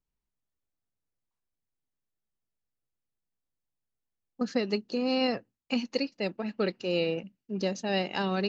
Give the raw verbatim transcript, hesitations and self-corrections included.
Pues fíjate que es triste, pues porque ya sabes, ahora